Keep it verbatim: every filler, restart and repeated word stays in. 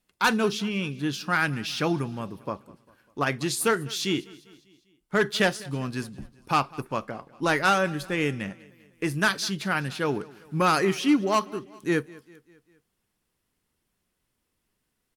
I know she ain't just trying to show the motherfucker. Like, just certain shit. Her chest gonna just pop the fuck out. Like, I understand that. It's not she trying to show it. Ma, if she walked, if